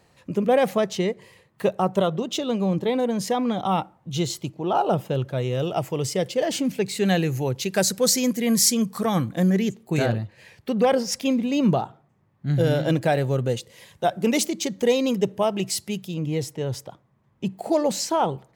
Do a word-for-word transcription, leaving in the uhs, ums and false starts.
Întâmplarea face că a traduce lângă un trainer înseamnă a gesticula la fel ca el, a folosi aceleași inflexiuni ale vocii ca să poți să intri în sincron, în ritm cu Tare. el. Tu doar schimbi limba uh-huh. uh, în care vorbești. Dar gândește ce training de public speaking este ăsta. E colosal.